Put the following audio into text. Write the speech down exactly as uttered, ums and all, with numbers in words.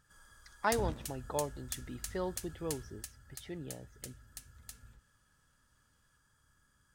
I want my garden to be filled with roses, petunias, and